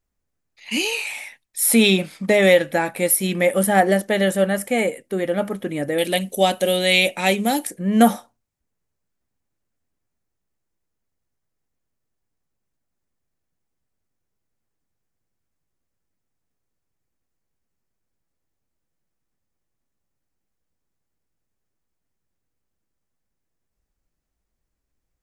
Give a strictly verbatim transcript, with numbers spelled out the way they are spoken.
Sí, de verdad que sí. Me, o sea, las personas que tuvieron la oportunidad de verla en cuatro D IMAX, no.